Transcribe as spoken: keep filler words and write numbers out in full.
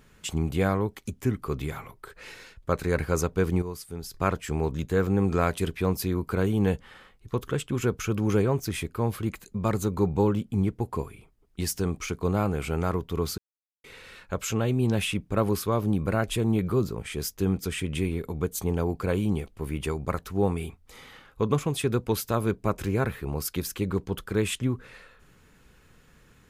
Z nim dialog i tylko dialog. Patriarcha zapewnił o swym wsparciu modlitewnym dla cierpiącej Ukrainy i podkreślił, że przedłużający się konflikt bardzo go boli i niepokoi. Jestem przekonany, że naród rosyjski, a przynajmniej nasi prawosławni bracia nie godzą się z tym, co się dzieje obecnie na Ukrainie, powiedział Bartłomiej. Odnosząc się do postawy patriarchy moskiewskiego, podkreślił,